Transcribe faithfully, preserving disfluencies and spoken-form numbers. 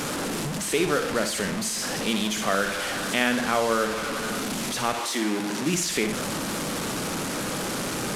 favorite restrooms in each park and our top two least favorite.